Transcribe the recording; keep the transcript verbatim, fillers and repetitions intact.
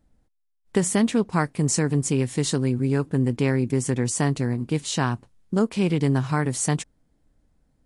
The Central Park Conservancy officially reopened the Dairy Visitor Center and Gift Shop, located in the heart of Central